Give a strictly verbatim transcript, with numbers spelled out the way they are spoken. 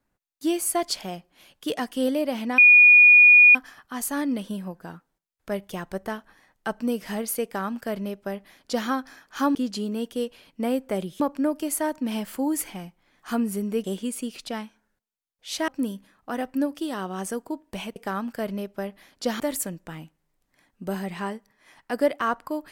ये सच है कि अकेले रहना आसान नहीं होगा, पर क्या पता अपने घर से काम करने पर जहाँ हम की जीने के नए तरीके अपनों के साथ महफूज हैं, हम जिंदगी ही सीख जाएं। अपनी और अपनों की आवाज़ों को बेहतर काम करने पर जहाँ तर सुन पाएं। बहरहाल, अगर आपको